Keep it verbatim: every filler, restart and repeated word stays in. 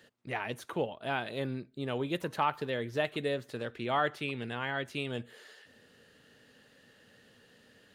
Yeah, it's cool. Uh, and, you know, we get to talk to their executives, to their P R team and I R team. And